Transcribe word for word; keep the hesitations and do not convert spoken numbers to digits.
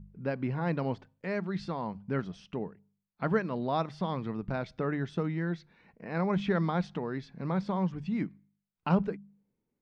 that behind almost every song, there's a story. I've written a lot of songs over the past thirty or so years, and I want to share my stories and my songs with you. I hope that